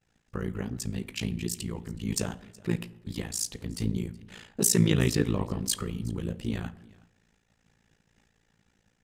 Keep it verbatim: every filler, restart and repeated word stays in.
Program to make changes to your computer. Click Yes to continue. A simulated logon screen will appear.